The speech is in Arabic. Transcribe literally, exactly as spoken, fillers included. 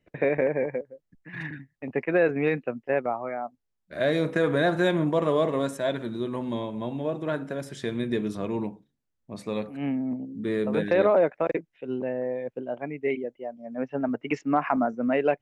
انت كده يا زميلي، انت متابع اهو يا عم. ايوه متابع، انا متابع من بره بره، بس عارف اللي دول هم ما هم برضه الواحد متابع السوشيال ميديا بيظهروا له. واصل لك؟ ب... مم. ب... طب انت ايه رأيك طيب في ال- في الاغاني ديت؟ يعني يعني مثلا لما تيجي تسمعها مع زمايلك،